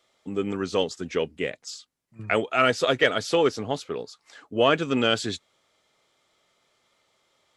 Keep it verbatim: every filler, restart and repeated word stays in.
than the results the job gets. Mm. And, and I saw, again, I saw this in hospitals. Why do the nurses